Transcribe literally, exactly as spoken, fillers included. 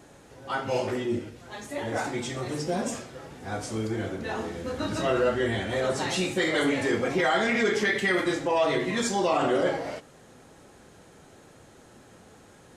I'm Paul Beatty. I'm Sandra. Nice to meet you. Know those guys? Absolutely nothing. No. Just want to rub your hand. Hey, that's a cheap thing that we do. But here, I'm going to do a trick here with this ball here. You just hold on to it.